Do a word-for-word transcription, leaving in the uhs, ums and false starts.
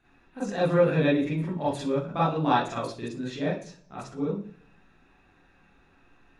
Has Everett heard anything from Ottawa about the lighthouse business yet? Asked Will.